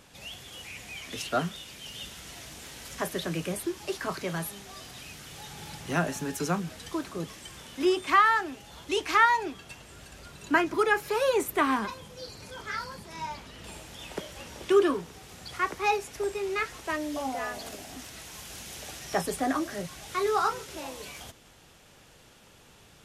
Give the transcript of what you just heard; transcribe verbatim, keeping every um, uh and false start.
Echt wahr? Hast du schon gegessen? Ich koch dir was. Ja, essen wir zusammen. Gut, gut. Li Kang! Li Kang! Mein Bruder Fei ist da. Ich bin nicht zu Hause. Dudu. Papa ist zu den Nachbarn gegangen. Das ist dein Onkel. Hallo, Onkel.